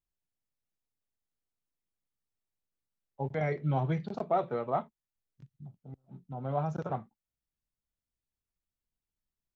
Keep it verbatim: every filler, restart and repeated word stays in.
Ok, no has visto esa parte, ¿verdad? No, no me vas a hacer trampa.